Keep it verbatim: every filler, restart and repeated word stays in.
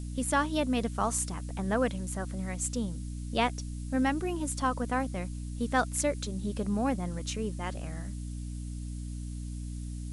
He saw he had made a false step and lowered himself in her esteem. Yet, remembering his talk with Arthur, he felt certain he could more than retrieve that error.